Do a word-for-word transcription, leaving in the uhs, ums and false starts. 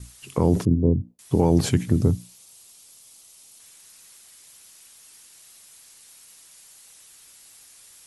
altından doğal şekilde.